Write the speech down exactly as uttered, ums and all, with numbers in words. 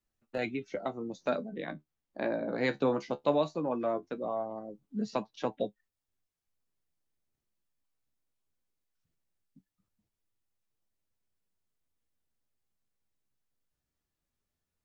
اجيب شقه في المستقبل يعني. آه، هي بتبقى متشطبه اصلا ولا بتبقى لسه بتتشطب؟